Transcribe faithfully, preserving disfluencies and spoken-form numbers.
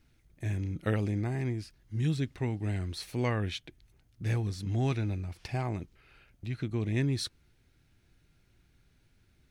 and early nineties, music programs flourished. There was more than enough talent. You could go to any school